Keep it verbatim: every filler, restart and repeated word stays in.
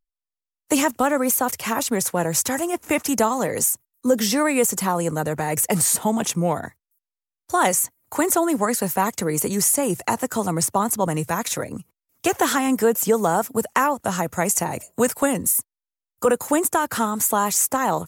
They have buttery soft cashmere sweaters starting at fifty dollars, luxurious Italian leather bags, and so much more. Plus, Quince only works with factories that use safe, ethical, and responsible manufacturing. Get the high-end goods you'll love without the high price tag with Quince. Go to quince.com slash style